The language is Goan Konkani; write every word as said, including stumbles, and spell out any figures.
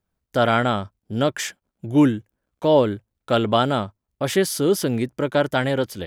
तराणा, नक्श, गुल, कौल, कल्बाना अशे स संगीत प्रकार ताणें रचले.